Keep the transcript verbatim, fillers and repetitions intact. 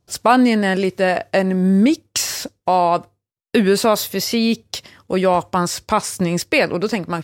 Spanien är lite en mix av U S A:s fysik och Japans passningsspel. Och då tänker man,